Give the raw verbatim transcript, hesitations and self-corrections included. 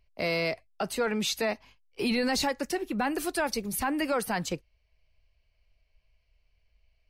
E, atıyorum işte İrina Shayk'la tabii ki ben de fotoğraf çekeyim, sen de görsen çek.